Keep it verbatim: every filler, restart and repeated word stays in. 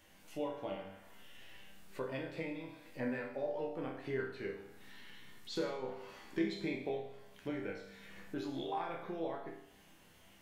floor plan for entertaining, and then all open up here too. So these people, look at this. There's a lot of cool architecture.